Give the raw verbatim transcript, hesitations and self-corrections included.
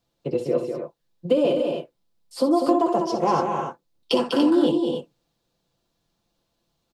けですよ。で、その方たちが逆に